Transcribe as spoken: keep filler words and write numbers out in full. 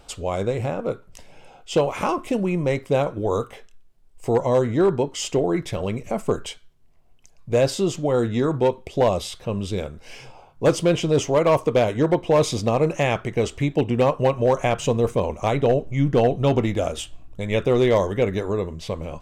That's why they have it. So how can we make that work for our yearbook storytelling effort? This is where Yearbook Plus comes in. Let's mention this right off the bat. Yearbook Plus is not an app because people do not want more apps on their phone. I don't, you don't, nobody does. And yet there they are. We got to get rid of them somehow.